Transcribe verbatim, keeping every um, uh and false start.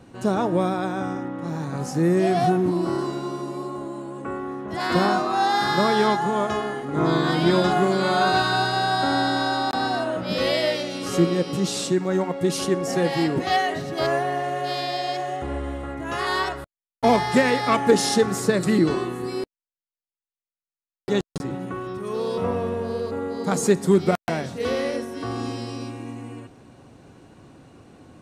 Tawa Azevu No Yogo No Yogo Seigneur péché moi yon péché me servir Orgueil empêché me servir Passez tout bas